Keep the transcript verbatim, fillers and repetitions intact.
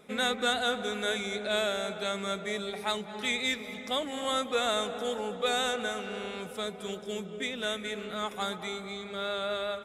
نبأ ابني آدم بالحق إذ قربا قربانا فتقبل من أحدهما